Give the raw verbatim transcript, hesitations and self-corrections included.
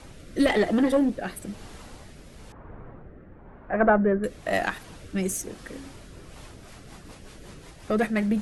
لا لا منى شلبي احسن. غادة عبد الرازق احسن. ماشي اوكي. واضح انك بيج